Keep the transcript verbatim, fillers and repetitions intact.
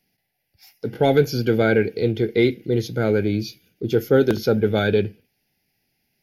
The province is divided into eight municipalities, which are further subdivided.